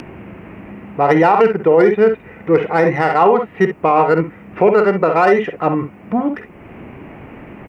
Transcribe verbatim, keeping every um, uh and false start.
Variabel bedeutet, durch einen heraushebbaren vorderen Bereich am Bug